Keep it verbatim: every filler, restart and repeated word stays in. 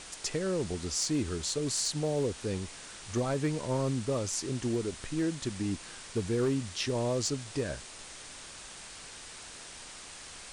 It's terrible to see her, so small a thing, driving on thus into what appeared to be the very jaws of death.